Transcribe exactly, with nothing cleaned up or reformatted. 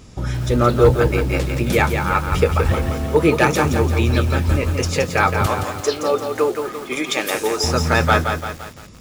ကျွန်တော်တို့အနေနဲ့သိရမှာဖြစ်ပါတယ်။ Okay ဒါကြောင့်မို့ဒီနံပါတ်နဲ့တစ်ချက်ကပေါ့ကျွန်တော်တို့ YouTube channel ကို subscribe